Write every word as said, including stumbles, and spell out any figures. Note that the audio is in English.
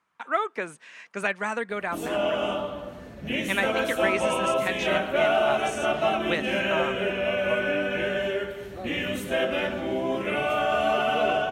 road because because I'd rather go down that road. And I think it raises this tension in us with um,